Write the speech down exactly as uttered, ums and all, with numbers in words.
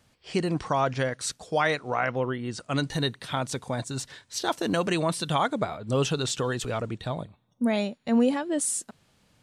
hidden projects, quiet rivalries, unintended consequences, stuff that nobody wants to talk about. And those are the stories we ought to be telling. Right. And we have this